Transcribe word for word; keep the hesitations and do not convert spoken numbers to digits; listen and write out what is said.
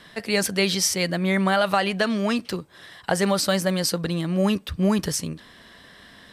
A criança desde cedo. A minha irmã, ela valida muito as emoções da minha sobrinha. Muito, muito, assim.